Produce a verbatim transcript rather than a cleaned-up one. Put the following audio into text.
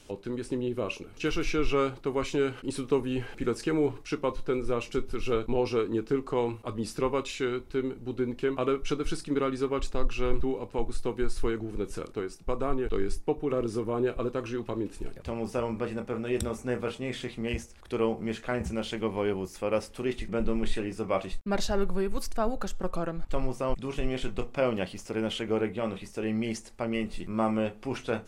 O tym jest nie mniej ważne. Cieszę się, że to właśnie Instytutowi Pileckiemu przypadł ten zaszczyt, że może nie tylko administrować tym budynkiem, ale przede wszystkim realizować także tu w Augustowie swoje główne cele. To jest badanie, to jest popularyzowanie, ale także i upamiętnianie. To muzeum będzie na pewno jedno z najważniejszych miejsc, którą mieszkańcy naszego województwa oraz turyści będą musieli zobaczyć. Marszałek województwa Łukasz Prokorym. To muzeum w dużej mierze dopełnia historię naszego regionu, historię miejsc pamięci. Mamy Puszczę